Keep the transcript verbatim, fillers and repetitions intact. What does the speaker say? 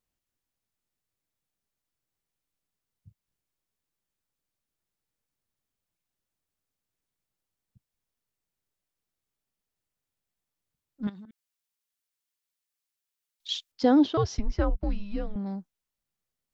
嗯哼，怎样说形象不一样呢？